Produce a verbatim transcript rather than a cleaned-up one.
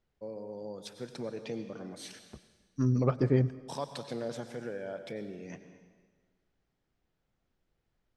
اه سافرت مرتين برا مصر. مم، رحت فين؟ مخطط ان انا اسافر تاني يعني.